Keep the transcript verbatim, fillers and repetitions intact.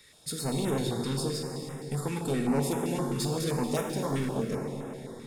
sus amigos. Entonces es como que no sé cómo pusimos en contacto, me contacto.